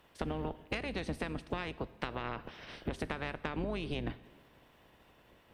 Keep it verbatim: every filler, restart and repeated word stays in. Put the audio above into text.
Se on ollut erityisen semmoista vaikuttavaa, jos sitä vertaa muihin